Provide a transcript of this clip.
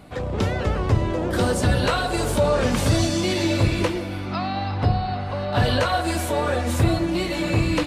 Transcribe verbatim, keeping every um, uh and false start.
Cause I love you for infinity. I love you for infinity.